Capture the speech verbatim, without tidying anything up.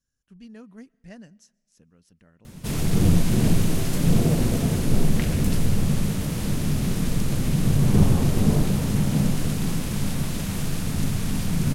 'Twould be no great penance, said Rosa Dartle.